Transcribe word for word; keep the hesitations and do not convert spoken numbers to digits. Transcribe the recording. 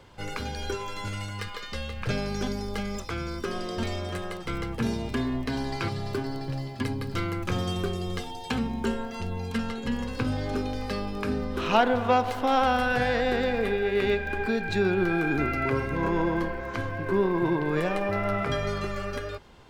हर वफा एक जुर्म हो गोया।